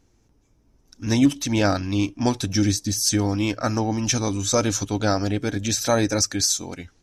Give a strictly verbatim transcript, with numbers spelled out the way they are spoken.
Negli ultimi anni molte giurisdizioni hanno cominciato ad usare fotocamere per registrare i trasgressori.